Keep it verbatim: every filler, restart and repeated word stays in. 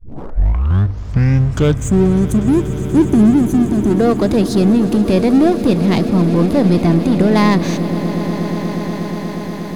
Ước tính việc phong tỏa thủ đô có thể khiến nền kinh tế đất nước thiệt hại khoảng bốn phẩy mười tám tỷ đô la.